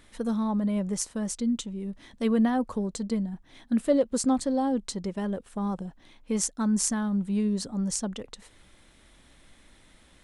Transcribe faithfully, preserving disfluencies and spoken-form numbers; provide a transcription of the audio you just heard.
For the harmony of this first interview, they were now called to dinner, and Philip was not allowed to develop farther his unsound views on the subject of